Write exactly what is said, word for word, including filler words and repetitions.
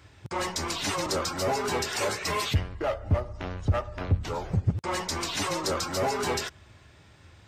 Got nothing, nothing, yo. Got nothing.